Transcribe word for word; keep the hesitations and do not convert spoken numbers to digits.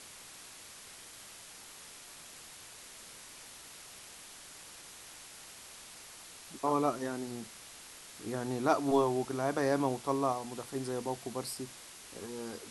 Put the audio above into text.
اه لا يعني، يعني لا و- ولاعيبه ياما، وطلع مدافعين زي باوكو بارسي. آه،